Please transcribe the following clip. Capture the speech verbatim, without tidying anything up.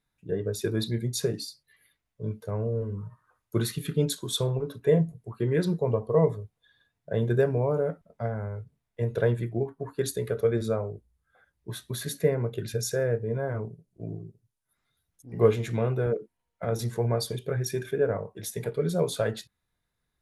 E aí vai ser dois mil e vinte e seis. Então, por isso que fica em discussão muito tempo, porque mesmo quando aprova, ainda demora a entrar em vigor, porque eles têm que atualizar o, o, o sistema que eles recebem, né? O, o, igual a gente manda as informações para a Receita Federal. Eles têm que atualizar o site